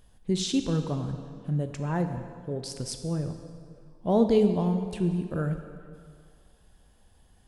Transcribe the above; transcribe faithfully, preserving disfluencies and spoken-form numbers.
His sheep are gone, and the dragon holds the spoil. All day long through the earth